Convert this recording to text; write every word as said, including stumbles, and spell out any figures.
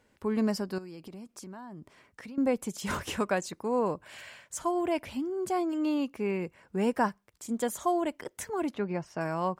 볼륨에서도 얘기를 했지만 그린벨트 지역이어가지고 서울의 굉장히 그 외곽 진짜 서울의 끄트머리 쪽이었어요.